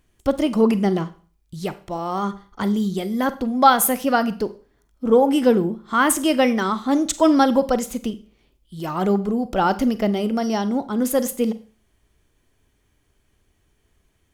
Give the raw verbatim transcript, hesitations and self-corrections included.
ಆಸ್ಪತ್ರೆಗ್ ಹೋಗಿದ್ನಲ್ಲ, ಯಪ್ಪಾ ಅಲ್ಲಿ ಎಲ್ಲ ತುಂಬಾ ಅಸಹ್ಯವಾಗಿತ್ತು. ರೋಗಿಗಳು ಹಾಸಿಗೆಗಳ್ನ ಹಂಚ್ಕೊಂಡ್ ಮಲ್ಗೋ ಪರಿಸ್ಥಿತಿ. ಯಾರೊಬ್ರೂ ಪ್ರಾಥಮಿಕ ನೈರ್ಮಲ್ಯನೂ ಅನುಸರಿಸ್ತಿಲ್ಲ.